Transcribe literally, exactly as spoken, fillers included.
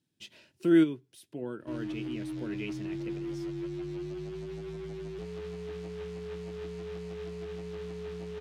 through sport or you know sport adjacent activities.